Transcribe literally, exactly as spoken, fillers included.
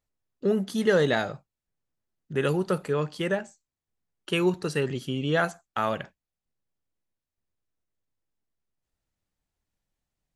Un kilo de helado, de los gustos que vos quieras, ¿qué gustos elegirías ahora?